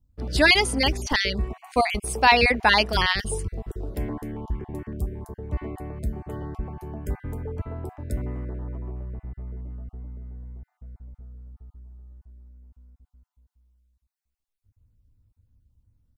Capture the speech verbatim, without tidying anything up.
Join us next time for Inspired by Glass.